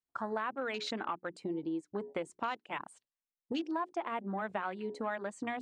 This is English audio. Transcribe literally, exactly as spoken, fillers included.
collaboration opportunities with this podcast. We'd love to add more value to our listeners